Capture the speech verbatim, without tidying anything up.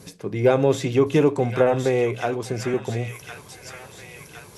Esto, digamos, si yo quiero comprarme algo sencillo como un